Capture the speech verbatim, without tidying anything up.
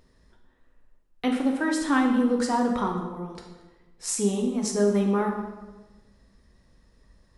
And for the first time he looks out upon the world, seeing as though they mark